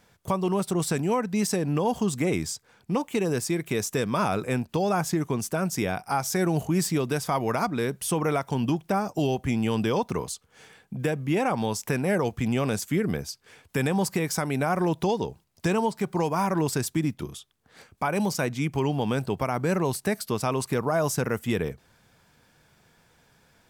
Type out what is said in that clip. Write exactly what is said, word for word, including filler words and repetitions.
Cuando nuestro Señor dice no juzguéis, no quiere decir que esté mal en toda circunstancia hacer un juicio desfavorable sobre la conducta u opinión de otros. Debiéramos tener opiniones firmes. Tenemos que examinarlo todo. Tenemos que probar los espíritus. Paremos allí por un momento para ver los textos a los que Ryle se refiere.